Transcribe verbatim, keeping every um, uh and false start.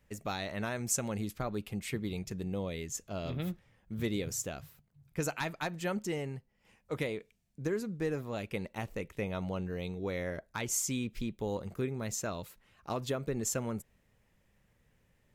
by it, and I'm someone who's probably contributing to the noise of mm-hmm. video stuff. Because I've I've jumped in. Okay, there's a bit of like an ethic thing I'm wondering where I see people, including myself, I'll jump into someone's